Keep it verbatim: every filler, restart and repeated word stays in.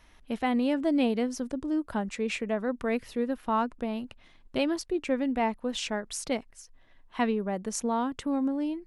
If any of the natives of the Blue Country should ever break through the fog bank, they must be driven back with sharp sticks. Have you read this law, Tourmaline?